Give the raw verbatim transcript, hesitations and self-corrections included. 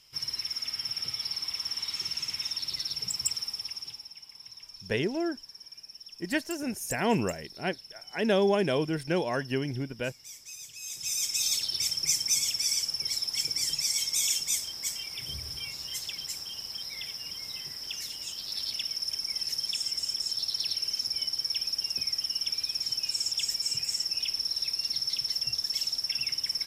Baylor? It just doesn't sound right. I I know, I know. There's no arguing who the best...